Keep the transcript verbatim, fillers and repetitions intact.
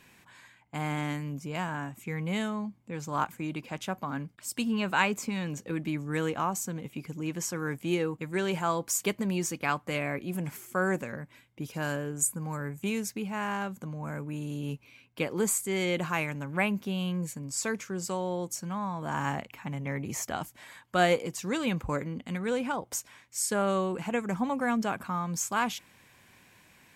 And yeah, if you're new, there's a lot for you to catch up on. Speaking of iTunes, it would be really awesome if you could leave us a review. It really helps get the music out there even further, because the more reviews we have, the more we get listed higher in the rankings and search results and all that kind of nerdy stuff. But it's really important and it really helps. So head over to homoground dot com slash